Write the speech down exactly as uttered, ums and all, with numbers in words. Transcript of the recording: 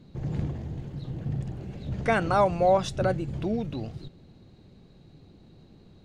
Canal mostra de tudo.